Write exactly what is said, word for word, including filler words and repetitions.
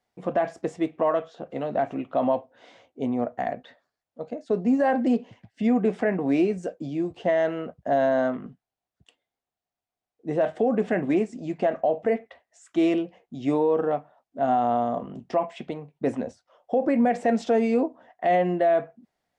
for that specific product, you know, that will come up in your ad. Okay, so these are the few different ways you can um, these are four different ways you can operate, scale your um, drop shipping business. Hope it made sense to you, and uh,